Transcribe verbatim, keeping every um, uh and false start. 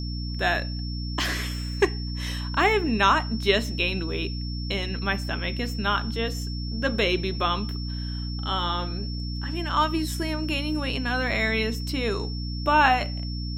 that I have not just gained weight in my stomach. It's not just the baby bump. Um, I mean, obviously I'm gaining weight in other areas too, but